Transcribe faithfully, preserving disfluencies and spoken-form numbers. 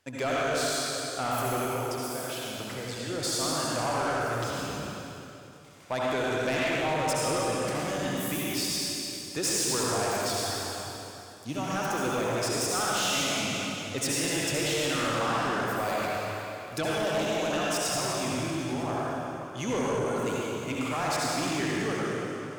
The goats uh, for the Lord's affection, because you're a son and daughter of the King. Like the, the banquet hall is open, come in and feast. This is where life is found. You don't have to live like this. It's not a shame. It's an invitation or a reminder of like, don't let anyone else tell you who you are. You are worthy in Christ to be here. You are